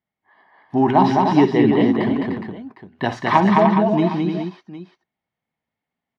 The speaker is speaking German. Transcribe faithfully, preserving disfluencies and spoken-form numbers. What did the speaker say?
Wo lasst ihr denn denken? Das kann doch nicht, nicht, nicht.